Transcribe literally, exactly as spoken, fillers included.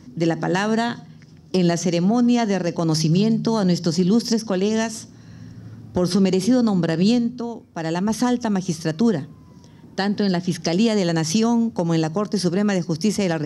de la palabra en la ceremonia de reconocimiento a nuestros ilustres colegas por su merecido nombramiento para la más alta magistratura, tanto en la Fiscalía de la Nación como en la Corte Suprema de Justicia de la República.